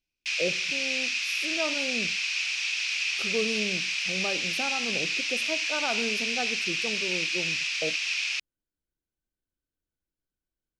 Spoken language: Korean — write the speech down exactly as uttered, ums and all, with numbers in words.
없으면은 그거는 정말 '이 사람은 어떻게 살까?'라는 생각이 들 정도로 좀 없